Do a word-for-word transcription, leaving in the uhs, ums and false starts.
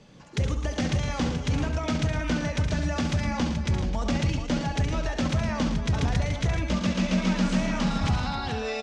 Le gusta el teteo y no contreo, no le gustan los feos. Modelito la tengo de trofeo. Págale el tempo que quiere manoneo.